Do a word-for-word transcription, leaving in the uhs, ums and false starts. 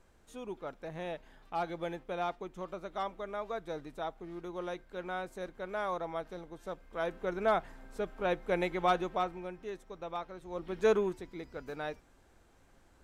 शुरू करते हैं। आगे बढ़ने से पहले आपको छोटा सा काम करना होगा, जल्दी से आपको वीडियो को लाइक करना है, शेयर करना है और हमारे चैनल को सब्सक्राइब कर देना। सब्सक्राइब करने के बाद जो पास में घंटी है इसको दबाकर इस ऑल पे जरूर से क्लिक कर देना है।